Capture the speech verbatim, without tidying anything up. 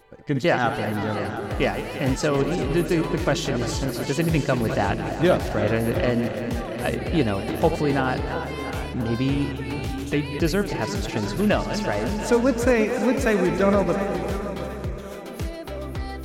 Yeah, okay, yeah, yeah. And so the, the, the question is, does anything come with that? Yeah, right. And, and uh, you know, hopefully not. Maybe they deserve to have some strings. Who knows, right? So let's say let's say we've done all the